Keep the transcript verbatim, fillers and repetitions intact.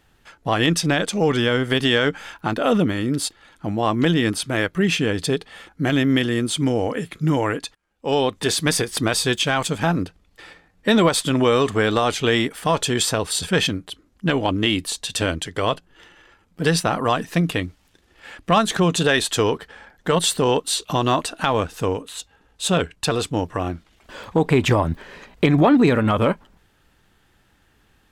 By internet, audio, video and other means, and while millions may appreciate it, many millions more ignore it or dismiss its message out of hand. In the Western world, we're largely far too self-sufficient. No one needs to turn to God. But is that right thinking? Brian's called today's talk, God's Thoughts Are Not Our Thoughts. So, tell us more, Brian. OK, John. In one way or another,